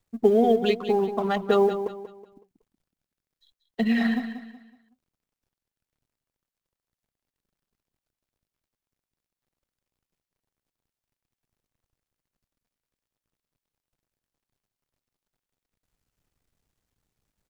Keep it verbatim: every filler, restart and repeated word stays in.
público, como é que eu.